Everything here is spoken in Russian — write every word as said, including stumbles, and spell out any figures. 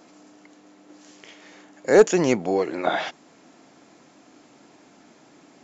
Это не больно.